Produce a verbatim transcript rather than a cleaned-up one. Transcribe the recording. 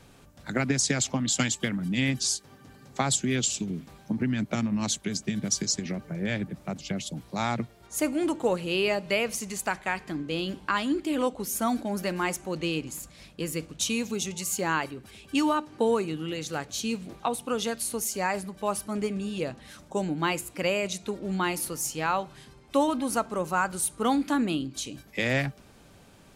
Agradecer às comissões permanentes. Faço isso cumprimentando o nosso presidente da C C J R, deputado Gerson Claro. Segundo Correia, deve-se destacar também a interlocução com os demais poderes, executivo e judiciário, e o apoio do legislativo aos projetos sociais no pós-pandemia, como o Mais Crédito, o Mais Social, todos aprovados prontamente. É